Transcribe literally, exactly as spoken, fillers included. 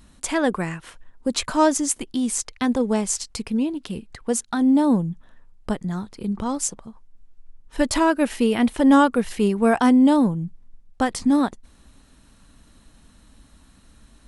Telegraph, which causes the East and the West to communicate, was unknown, but not impossible. Photography and phonography were unknown, but not